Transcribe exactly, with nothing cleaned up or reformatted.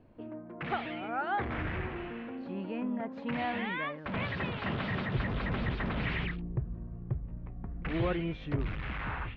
次元が違うんだよ。終わりにしよう。